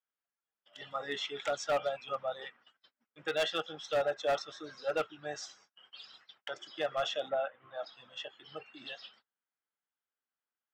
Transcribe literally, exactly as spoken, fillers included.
ये हमारे शेर खान साहब हैं जो हमारे इंटरनेशनल फिल्म स्टार है, चार सौ से ज़्यादा फिल्में कर चुके हैं माशाल्लाह। इन्होंने अपनी हमेशा खिदमत की है।